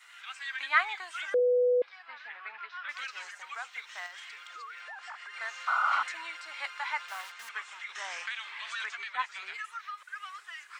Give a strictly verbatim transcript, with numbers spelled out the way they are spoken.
The Angles division of English cricketers and rugby players continue to hit the headlines in Britain today. British athletes